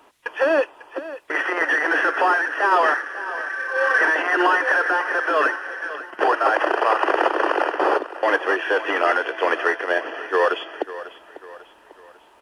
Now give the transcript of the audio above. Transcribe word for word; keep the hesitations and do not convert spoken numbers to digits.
It's hit. It's hit. Received. You're going to supply the tower. Going to hand line to the back of the building. four nine, twenty-three fifteen hundred to twenty-three, command. Your orders.